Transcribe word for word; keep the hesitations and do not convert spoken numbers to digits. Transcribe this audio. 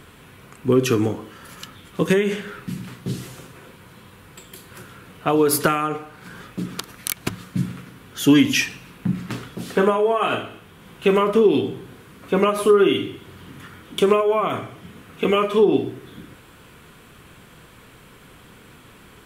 virtual mode. Okay, I will start switch. Camera one, camera two, camera three, camera one, camera two.